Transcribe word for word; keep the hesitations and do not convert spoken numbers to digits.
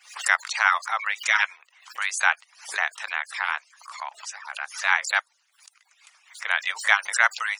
กับชาวอเมริกันบริษัทและธนาคารของสหรัฐได้ครับขณะเดียวกันนะครับบริ